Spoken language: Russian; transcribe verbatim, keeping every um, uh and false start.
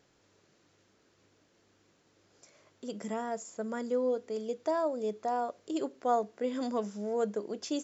игра самолеты летал летал и упал прямо в воду учись